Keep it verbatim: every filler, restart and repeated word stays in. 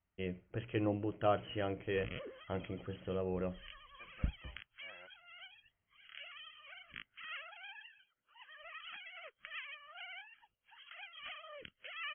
E perché non buttarsi anche, anche in questo lavoro? Perfetto. Eh.